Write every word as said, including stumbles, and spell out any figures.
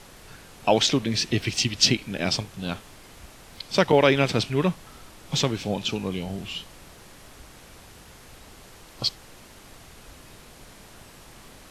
afslutningseffektiviteten er, som den er. Så går der enoghalvtreds minutter, og så er vi foran to nul i Aarhus.